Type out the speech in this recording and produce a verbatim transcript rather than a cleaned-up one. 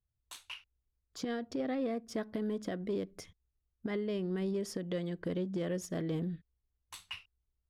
Ceng atita aye acaki me cabit maleng ma yecu odonyo kwede i Jerucalem.